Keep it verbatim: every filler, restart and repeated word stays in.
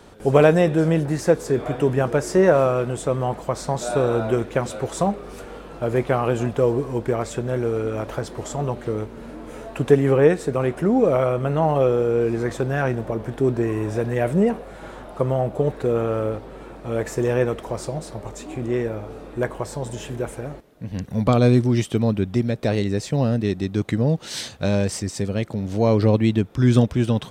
Bon, bah, l'année deux mille dix-sept s'est plutôt bien passée. Euh, nous sommes en croissance de quinze pour cent avec un résultat opérationnel à treize pour cent. Donc euh, tout est livré, c'est dans les clous. Euh, maintenant, euh, les actionnaires ils nous parlent plutôt des années à venir. Comment on compte euh, accélérer notre croissance, en particulier euh, la croissance du chiffre d'affaires. On parle avec vous justement de dématérialisation hein, des, des documents. Euh, c'est, c'est vrai qu'on voit aujourd'hui de plus en plus d'entreprises